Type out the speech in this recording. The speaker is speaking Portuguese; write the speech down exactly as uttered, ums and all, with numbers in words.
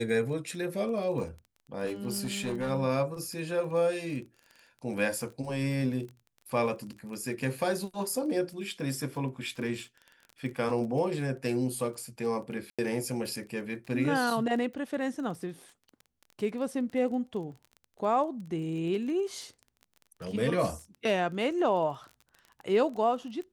pegar e vou te levar lá, ué. Aí você chega Hum, lá, você já vai, conversa com ele, fala tudo que você quer, faz o orçamento dos três. Você falou que os três ficaram bons, né? Tem um só que você tem uma preferência, mas você quer ver não, preço. não é nem preferência, não. Você... O que que você me perguntou? Qual deles É o que melhor. você... é a melhor? Eu gosto de